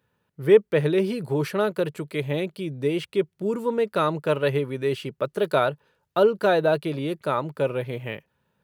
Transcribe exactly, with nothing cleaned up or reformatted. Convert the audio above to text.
वे पहले ही घोषणा कर चुके हैं कि देश के पूर्व में काम कर रहे विदेशी पत्रकार अल कायदा के लिए काम कर रहे हैं।